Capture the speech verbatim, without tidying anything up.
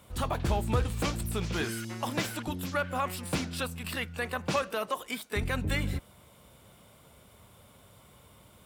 Tabak kaufen, weil du fünfzehn bist. Auch nicht so gute Rapper haben schon Features gekriegt. Denk an Polter, doch ich denk an dich.